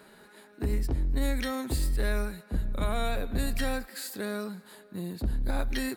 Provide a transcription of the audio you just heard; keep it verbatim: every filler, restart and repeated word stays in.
Лист не громче сделай, ой, облетят как стрелы вниз, капли